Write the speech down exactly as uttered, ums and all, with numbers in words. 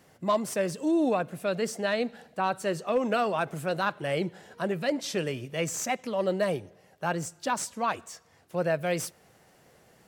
Mum says, ooh, I prefer this name. Dad says, oh no, I prefer that name. And eventually they settle on a name that is just right for their very